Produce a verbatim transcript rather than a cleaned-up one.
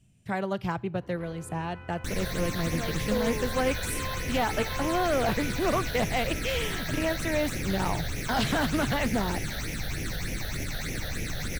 try to look happy, but they're really sad. That's what I feel like my vacation life is like. Yeah, like, oh, are you okay? The answer is no, um, I'm not.